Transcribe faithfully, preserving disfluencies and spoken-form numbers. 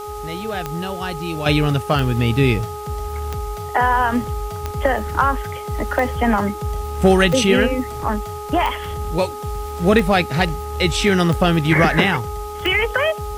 Now, you have no idea why you're on the phone with me, do you? Um, to ask a question on... For Ed Sheeran? On, yes. Well, what if I had Ed Sheeran on the phone with you right now? Seriously?